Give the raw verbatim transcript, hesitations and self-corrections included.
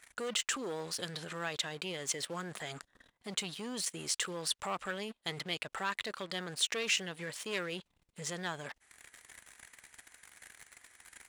Good tools and the right ideas is one thing, and to use these tools properly and make a practical demonstration of your theory is another.